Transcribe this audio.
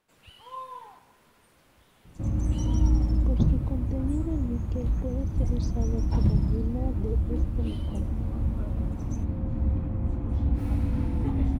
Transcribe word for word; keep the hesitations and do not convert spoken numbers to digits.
Por su contenido en níquel puede ser usado como mina de este metal.